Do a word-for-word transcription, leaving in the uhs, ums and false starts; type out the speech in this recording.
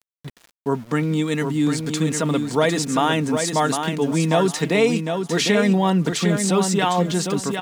We're bringing you interviews between some of the brightest minds and smartest people we know. Today, we're sharing one between sociologist and